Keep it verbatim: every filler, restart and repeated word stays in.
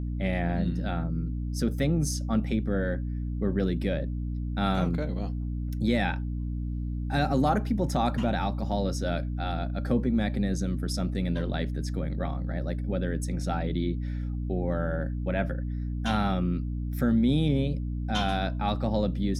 And mm. um, so things on paper were really good. Um, okay, wow. Yeah. A, a lot of people talk about alcohol as a, uh, a coping mechanism for something in their life that's going wrong, right? Like whether it's anxiety or whatever. Um, for me, uh, alcohol abuse